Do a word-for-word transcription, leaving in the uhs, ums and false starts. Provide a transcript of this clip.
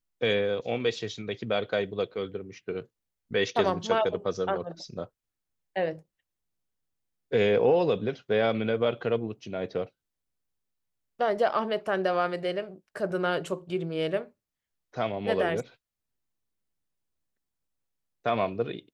Ee, on beş yaşındaki Berkay Bulak öldürmüştü. Beş kez Tamam, ha, bıçakladı pazarın anladım. ortasında. Evet. Ee, o olabilir veya Münevver Karabulut cinayeti var. Bence Ahmet'ten devam edelim. Kadına çok girmeyelim. Tamam, Ne dersin? olabilir. Tamamdır.